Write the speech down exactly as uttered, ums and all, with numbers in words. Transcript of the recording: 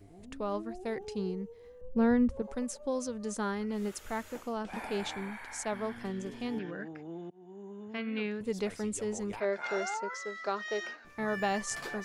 twelve or thirteen, learned the principles of design and its practical application to several kinds of handiwork, and knew the differences and characteristics of Gothic, Arabesque, or